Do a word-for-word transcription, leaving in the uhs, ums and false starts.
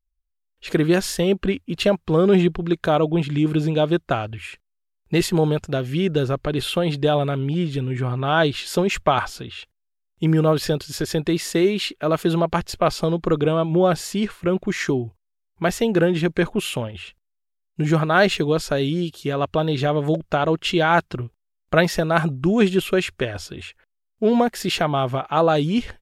Escrevia sempre e tinha planos de publicar alguns livros engavetados. Nesse momento da vida, as aparições dela na mídia, nos jornais, são esparsas. Em mil novecentos e sessenta e seis, ela fez uma participação no programa Moacir Franco Show, mas sem grandes repercussões. Nos jornais chegou a sair que ela planejava voltar ao teatro para encenar duas de suas peças, uma que se chamava Alair